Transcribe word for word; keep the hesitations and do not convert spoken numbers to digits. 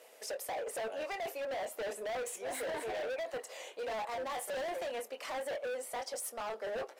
site. So even if you miss, there's no excuses. You know, you get the, you know, and that's the other thing is because it is such a small group,